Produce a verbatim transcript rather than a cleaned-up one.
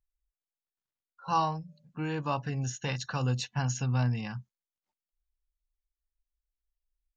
Cohn grew up in State College, Pennsylvania.